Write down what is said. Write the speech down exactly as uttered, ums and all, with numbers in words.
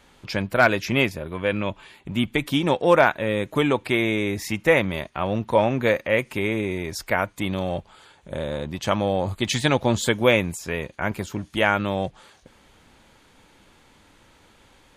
centrale cinese, al governo di Pechino. Ora eh, quello che si teme a Hong Kong è che scattino, eh, diciamo, che ci siano conseguenze anche sul piano